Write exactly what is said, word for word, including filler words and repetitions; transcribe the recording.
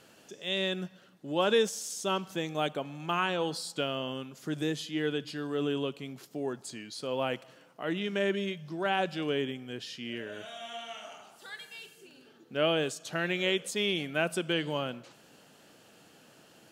And what is something like a milestone for this year that you're really looking forward to? So, like, are you maybe graduating this year? Turning eighteen. No, it's turning eighteen. That's a big one.